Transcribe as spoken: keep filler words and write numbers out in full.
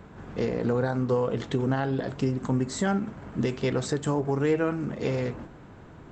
eh, logrando el tribunal adquirir convicción de que los hechos ocurrieron eh,